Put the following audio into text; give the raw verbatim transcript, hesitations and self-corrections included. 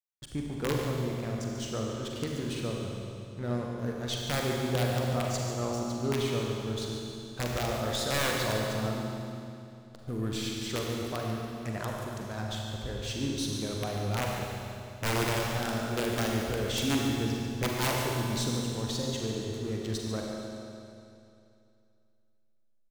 There's people GoFundMe accounts that are struggling. There's kids that are struggling. You know, I, I should probably do that and help out someone else that's really struggling versus help out ourselves all the time who are struggling to find an outfit to match a pair of shoes, so we gotta buy a new outfit. Or we don't have, we gotta buy a new pair of shoes because the outfit would be so much more accentuated if we had just the right